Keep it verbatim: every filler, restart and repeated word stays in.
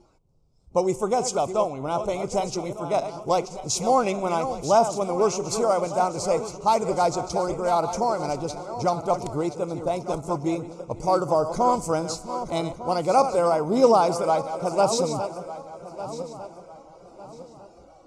But we forget stuff, don't we? We're not paying attention, we forget. Like this morning when I left, when the worship was here, I went down to say hi to the guys at Torrey Gray Auditorium, and I just jumped up to greet them and thank them for being a part of our conference. And when I got up there, I realized that I had left some...